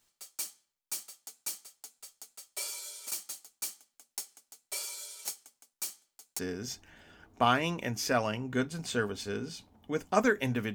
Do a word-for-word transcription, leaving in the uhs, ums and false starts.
Buying and selling goods and services with other individuals